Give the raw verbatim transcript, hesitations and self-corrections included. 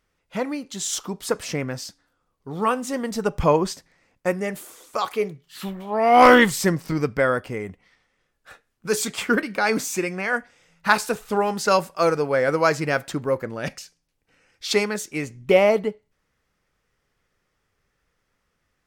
Henry just scoops up Sheamus, runs him into the post, and then fucking drives him through the barricade. The security guy who's sitting there has to throw himself out of the way. Otherwise, he'd have two broken legs. Sheamus is dead.